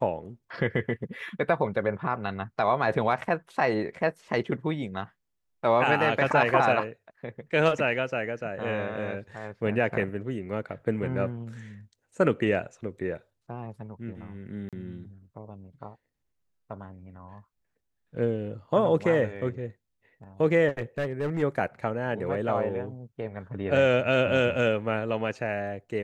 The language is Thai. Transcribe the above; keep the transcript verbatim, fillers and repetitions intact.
ของ แต่ผมจะเป็นภาพนั้นนะแต่ว่าหมายถึงว่าแค่ใส่แค่ใช้ชุดผู้หญิงนะแต่ว่าอ่าไม่ได้ไปเข้าใจเข้าใจฆ่าขานะ ก็เข้าใจเข้าใจเข้าใจ เออเออเออใช่เหมือนอยากใช่ใช่เห็นเป็นผู้หญิงมากครับเป็นเหอืมือนแบบมสนุกดีอะสนุกดีอะใช่สนุกอืมดีเนาะอือืมมก็วันนี้ก็ประมาณนี้เนาะเอออ๋สนุอโอเคกมากเลยโอเคนะโอเคได้เดี๋ยวมีโอกาสคราวหน้าอุ้ยมาจเดี๋ยวไว้เราอยเรื่องเกมกันพอดีเออเลยเออเออเออมาเรามาแชร์เก